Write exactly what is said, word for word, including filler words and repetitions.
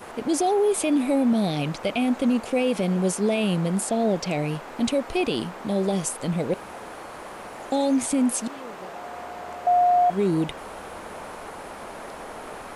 It was always in her mind that Anthony Craven was lame and solitary, and her pity no less than her long since rude.